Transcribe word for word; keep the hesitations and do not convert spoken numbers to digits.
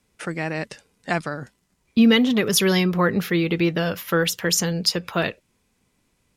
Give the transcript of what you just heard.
forget it ever. You mentioned it was really important for you to be the first person to put